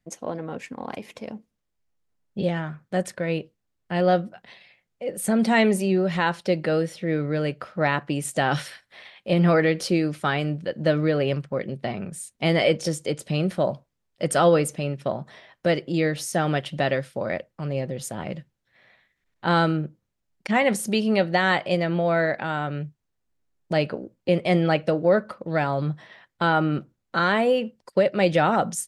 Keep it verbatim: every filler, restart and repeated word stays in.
mental and emotional life too. Yeah, that's great. I love it. Sometimes you have to go through really crappy stuff in order to find the, the really important things. And it just, it's painful. It's always painful, but you're so much better for it on the other side. Um, kind of speaking of that in a more, um, like in, in like the work realm, um, I quit my jobs